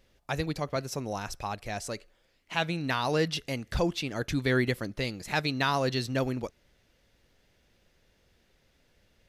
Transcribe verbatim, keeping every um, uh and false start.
I think we talked about this on the last podcast. Like, having knowledge and coaching are two very different things. Having knowledge is knowing what